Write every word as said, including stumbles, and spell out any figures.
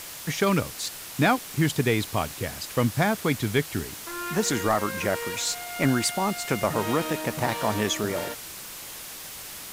Show notes. Now, here's today's podcast from Pathway to Victory. This is Robert Jeffress in response to the horrific attack on Israel.